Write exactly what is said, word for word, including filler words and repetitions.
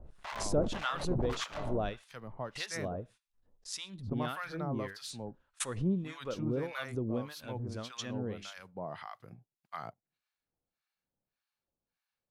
Such an observation of life, Kevin Hart his standard. life, seemed so beyond my friends and I love to smoke. For he knew but little of the women of his own generation. Bar hopping. All right.